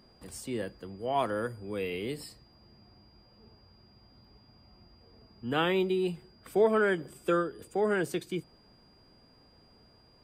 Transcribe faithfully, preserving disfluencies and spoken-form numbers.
and see that the water weighs ninety, four hundred thirty, four hundred sixty